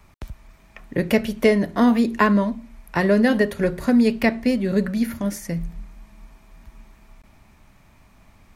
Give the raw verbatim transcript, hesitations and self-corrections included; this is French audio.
Le capitaine Henri Amand a l'honneur d'être le premier capé du rugby français.